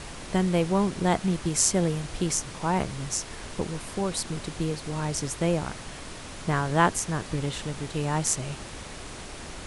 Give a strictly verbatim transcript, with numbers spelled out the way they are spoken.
Then they won't let me be silly in peace and quietness, but will force me to be as wise as they are. Now that's not British liberty, I say.